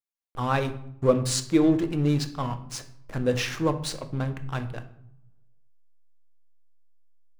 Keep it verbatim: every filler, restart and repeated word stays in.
I, who am skilled in these arts, can the shrubs of Mount Ida.